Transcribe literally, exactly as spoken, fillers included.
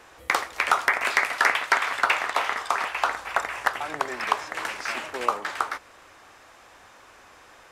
Unbelievable. Superb.